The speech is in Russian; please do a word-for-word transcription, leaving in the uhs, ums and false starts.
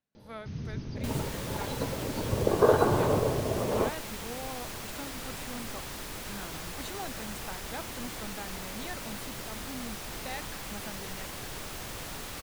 В принципе, почему он это не ставит, да, потому что он, да, миллионер, он типа там умный стек, на самом деле нет.